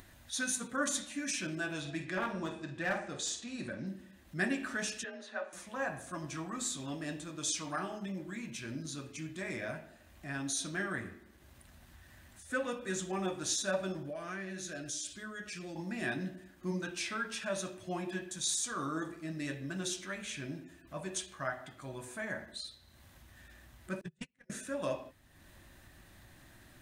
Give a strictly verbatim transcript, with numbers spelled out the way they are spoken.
Since the persecution that has begun with the death of Stephen, many Christians have fled from Jerusalem into the surrounding regions of Judea and Samaria. Philip is one of the seven wise and spiritual men whom the church has appointed to serve in the administration of its practical affairs. But the deacon Philip